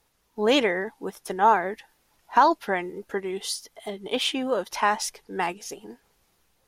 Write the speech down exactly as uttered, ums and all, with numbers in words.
Later, with Dinard, Halprin produced an issue of Task magazine.